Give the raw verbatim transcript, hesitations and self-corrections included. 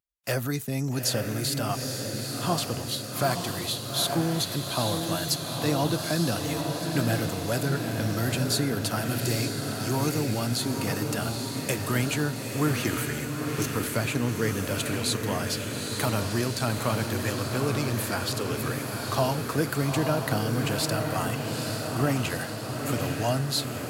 everything would suddenly stop. Hospitals, factories, schools, and power plants, they all depend on you. No matter the weather, emergency, or time of day, you're the ones who get it done. At Grainger, we're here for you with professional-grade industrial supplies. Count on real-time product availability and fast delivery. Call, click Grainger dot com, or just stop by. Grainger, for the ones